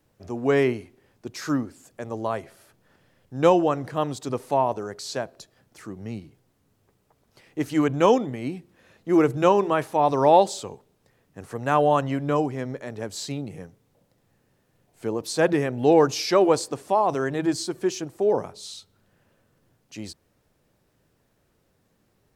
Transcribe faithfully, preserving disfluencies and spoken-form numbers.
the way, the truth, and the life. No one comes to the Father except through me. If you had known me, you would have known my Father also, and from now on you know Him and have seen Him." Philip said to Him, "Lord, show us the Father, and it is sufficient for us." Jesus